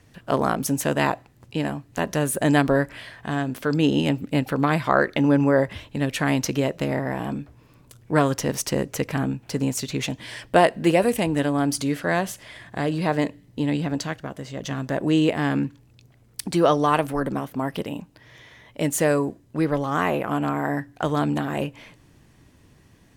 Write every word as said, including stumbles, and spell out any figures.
alums. And so that, you know, that does a number um, for me and, and for my heart. And when we're, you know, trying to get their um, relatives to, to come to the institution. But the other thing that alums do for us, uh, you haven't, you know, you haven't talked about this yet, John, but we um, do a lot of word of mouth marketing. And so we rely on our alumni